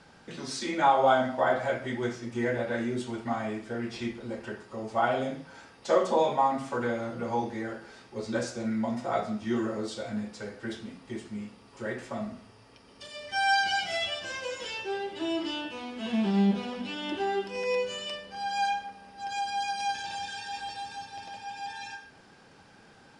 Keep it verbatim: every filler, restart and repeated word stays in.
You'll see now why I'm quite happy with the gear that I use with my very cheap electrical violin. Total amount for the, the whole gear was less than one thousand euros, and it uh, gives me, gives me great fun.